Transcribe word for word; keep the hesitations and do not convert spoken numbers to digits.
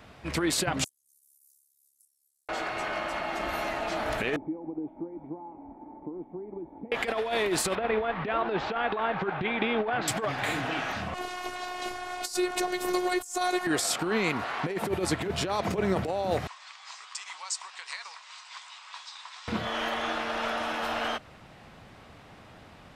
Three steps. Infield with a straight drop. First read was taken away, so then he went down the sideline for D D Westbrook. See him coming from the right side of your screen. Mayfield does a good job putting the ball. D D Westbrook could handle it.